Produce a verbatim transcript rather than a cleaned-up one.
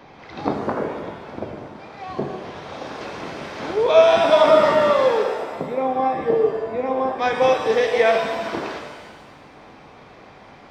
Whoa! You don't want your, you don't want my boat to hit you.